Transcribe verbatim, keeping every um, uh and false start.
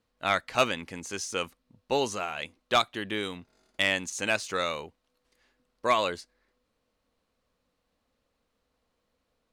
Our coven consists of Bullseye, Doctor Doom, and Sinestro. Brawlers.